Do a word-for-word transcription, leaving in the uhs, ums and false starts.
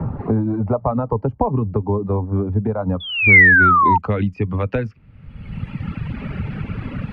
dla pana to też powrót do, do wybierania w Koalicji Obywatelskiej.